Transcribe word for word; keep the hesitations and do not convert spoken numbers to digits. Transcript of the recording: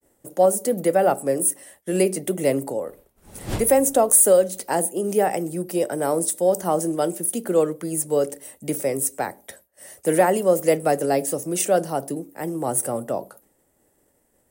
positive developments related to Glencore. Defence stocks surged as India and U K announced four thousand one hundred fifty crore rupees worth defence pact. The rally was led by the likes of Mishra Dhatu and Mazagon Dock.